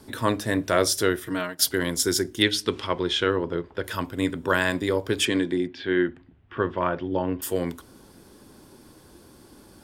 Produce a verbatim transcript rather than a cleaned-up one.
content does do from our experience is it gives the publisher or the, the company, the brand, the opportunity to provide long-form